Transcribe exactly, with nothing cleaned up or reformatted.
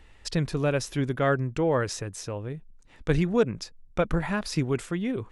asked him to let us through the garden door," said Sylvie. "But he wouldn't. But perhaps he would for you."